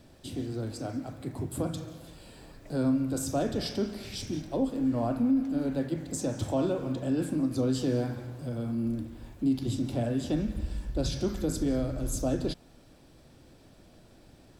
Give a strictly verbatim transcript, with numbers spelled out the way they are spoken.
wie soll ich sagen, abgekupfert. Das zweite Stück spielt auch im Norden. Da gibt es ja Trolle und Elfen und solche ähm, niedlichen Kerlchen. Das Stück, das wir als zweites